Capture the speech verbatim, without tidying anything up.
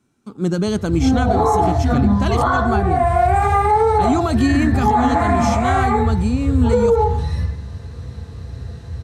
מדברת המשנה במסכת שקלים. תהליך מאוד מעניין. היו מגיעים, כך אומרת המשנה, היו מגיעים ליום.